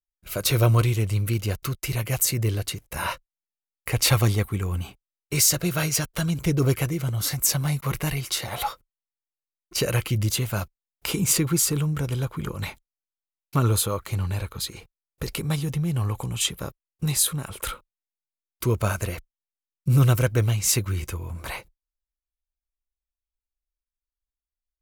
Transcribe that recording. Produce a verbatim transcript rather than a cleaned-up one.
Faceva morire d'invidia tutti i ragazzi della città. Cacciava gli aquiloni e sapeva esattamente dove cadevano senza mai guardare il cielo. C'era chi diceva che inseguisse l'ombra dell'aquilone, ma lo so che non era così, perché meglio di me non lo conosceva nessun altro. Tuo padre non avrebbe mai seguito ombre.